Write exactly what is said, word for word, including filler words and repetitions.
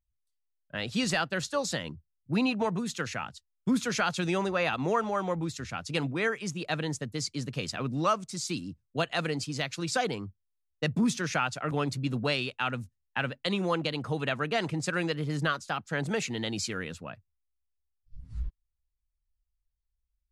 Uh, he is out there still saying, we need more booster shots. Booster shots are the only way out. More and more and more booster shots. Again, where is the evidence that this is the case? I would love to see what evidence he's actually citing that booster shots are going to be the way out of, out of anyone getting COVID ever again, considering that it has not stopped transmission in any serious way.